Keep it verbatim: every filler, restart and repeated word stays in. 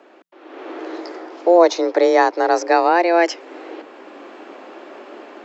Очень приятно разговаривать.